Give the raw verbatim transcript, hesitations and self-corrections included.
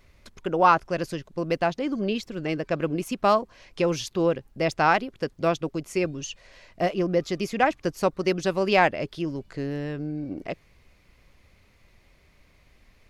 porque não há declarações complementares nem do Ministro, nem da Câmara Municipal, que é o gestor desta área, portanto nós não conhecemos uh, elementos adicionais, portanto só podemos avaliar aquilo que... Uh,